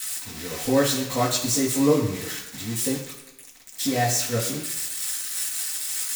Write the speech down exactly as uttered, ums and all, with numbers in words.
You're a horse and a cart, you can say from Lodenmuir. Do you think? He asked gruffly.